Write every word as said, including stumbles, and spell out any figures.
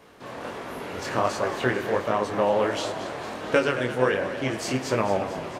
It's cost like three to four thousand dollars. Does everything for you, heated seats and all.